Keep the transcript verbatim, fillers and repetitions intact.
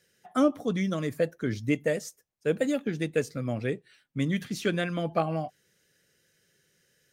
Un produit dans les fêtes que je déteste, ça ne veut pas dire que je déteste le manger, mais nutritionnellement parlant,